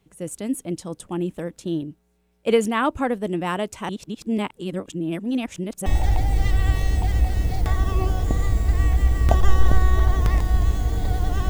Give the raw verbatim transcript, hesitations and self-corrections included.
existence until twenty thirteen. It is now part of the Nevada Net.